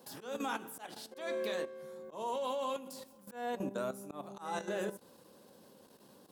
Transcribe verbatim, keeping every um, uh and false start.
Trümmern zerstückelt. Und wenn das noch alles